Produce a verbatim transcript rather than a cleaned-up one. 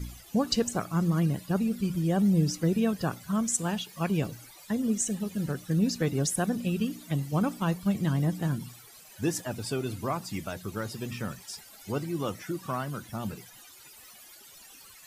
More tips are online at w b b m news radio dot com slash audio. I'm Lisa Hilgenberg for News Radio seven eighty and one oh five point nine F M. This episode is brought to you by Progressive Insurance. Whether you love true crime or comedy,